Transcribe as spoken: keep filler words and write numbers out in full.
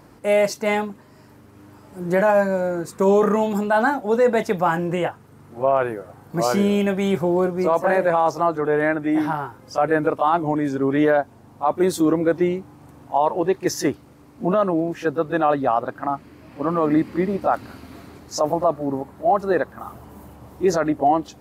इस टाइम जिहड़ा store room हुंदा ना उहदे विच बंद आ। वाह जी वाह, मशीन भी होर भी अपने इतिहास नाल जुड़े रहण दी साडे अंदर तांघ होनी जरूरी है। अपनी सूरमगति और उहदे किस्से उन्हां नूं शिद्दत दे नाल याद रखना, उन्हां नूं अगली पीढ़ी तक सफलतापूर्वक पहुँचते रखना, ये साडी पहुँच